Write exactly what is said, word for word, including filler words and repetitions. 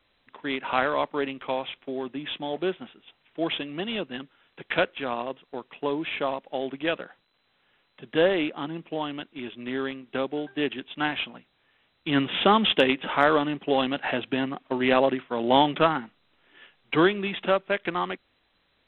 create higher operating costs for these small businesses, forcing many of them to cut jobs or close shop altogether. Today, unemployment is nearing double digits nationally. In some states, higher unemployment has been a reality for a long time. During these tough economic